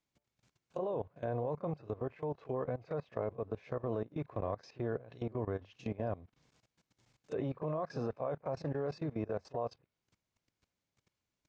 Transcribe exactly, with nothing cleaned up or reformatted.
Hello, and welcome to the virtual tour and test drive of the Chevrolet Equinox here at Eagle Ridge G M. The Equinox is a five passenger S U V that slots